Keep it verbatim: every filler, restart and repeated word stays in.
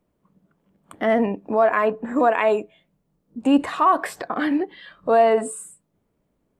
And what I what I detoxed on was